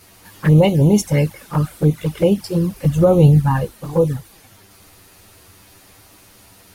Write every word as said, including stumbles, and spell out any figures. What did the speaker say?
I made the mistake of replicating a drawing by Rodin.